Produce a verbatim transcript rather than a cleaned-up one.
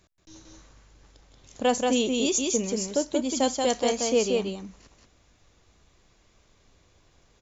Простые истины, сто пятьдесят пятая серия.